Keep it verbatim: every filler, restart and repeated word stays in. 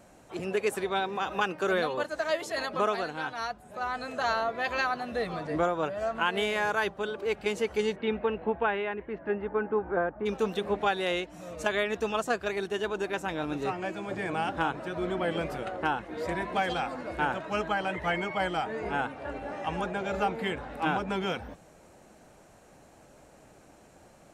हिंद केसरी मानकर नंबरचा तर काही विषय नाही, बरोबर. हा, आजचा आनंद हा वेगळा आनंद आहे म्हणजे बरोबर. आणि रायफल एक्क्याऐंशी एक्क्याऐंशी टीम पण खूप आहे आणि पिस्टनची पण टीम तुमची खूप आली आहे. सगळ्यांनी तुम्हाला सहकार्य केलं, त्याच्याबद्दल काय सांगाल? म्हणजे सांगायचं म्हणजे ना, आमच्या दोन्ही बैलांचं हा शर्यत पाहिला, पळ पाहिला आणि फायनल पाहिला. हा, अहमदनगर जामखेड, अहमदनगर